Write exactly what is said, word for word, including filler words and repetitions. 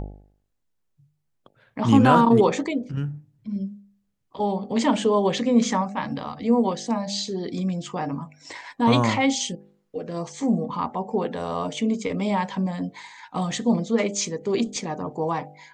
然你呢？后呢，我你是跟你，嗯，嗯，哦，我想说我是跟你相反的，因为我算是移民出来的嘛。那一开哦始我的父母哈，包括我的兄弟姐妹啊，他们，呃，是跟我们住在一起的，都一起来到了国外。